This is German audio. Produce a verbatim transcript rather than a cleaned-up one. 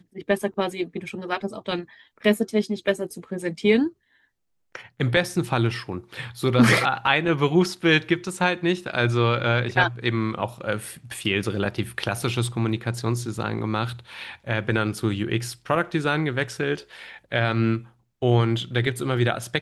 sich besser quasi, wie du schon gesagt hast, auch dann pressetechnisch besser zu präsentieren? Im besten Falle schon. So das eine Berufsbild gibt es halt nicht. Also äh, ich ja. habe eben auch äh, viel so relativ klassisches Kommunikationsdesign gemacht, äh, bin dann zu U X Product Design gewechselt ähm, und da gibt es immer wieder Aspekte,